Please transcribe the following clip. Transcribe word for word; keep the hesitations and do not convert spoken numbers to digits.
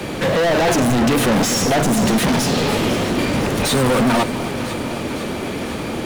Yeah, that is the difference. That is the difference. So now.